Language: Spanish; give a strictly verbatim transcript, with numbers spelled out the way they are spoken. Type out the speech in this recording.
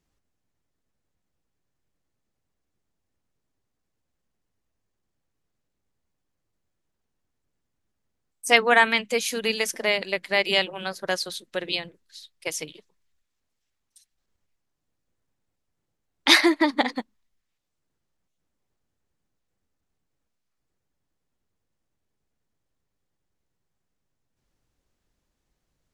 Seguramente Shuri les cre- le crearía algunos brazos super biónicos, qué sé yo.